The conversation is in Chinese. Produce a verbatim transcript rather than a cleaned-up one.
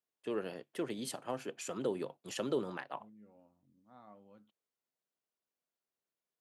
就是就是一小超市，什么都有，你什么都能买到。哎呦，那我